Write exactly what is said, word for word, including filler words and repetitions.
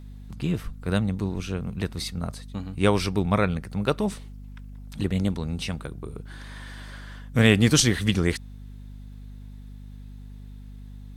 в Киев, когда мне было уже ну, лет восемнадцать. Uh-huh. Я уже был морально к этому готов. Для меня не было ничем как бы... Не то, что я их видел, я их